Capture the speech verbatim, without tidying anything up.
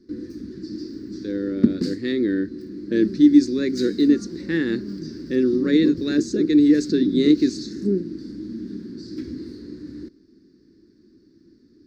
their uh, their hangar, and Peavy's legs are in its path, and right at the last second he has to yank his